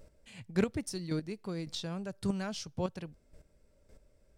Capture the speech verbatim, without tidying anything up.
grupicu ljudi koji će onda tu našu potrebu